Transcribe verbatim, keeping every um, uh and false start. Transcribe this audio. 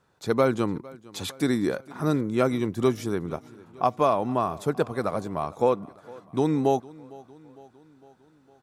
제발 좀 자식들이 하는 이야기 좀 들어주셔야 됩니다. 아빠, 엄마 절대 밖에 나가지 마. 거 논 뭐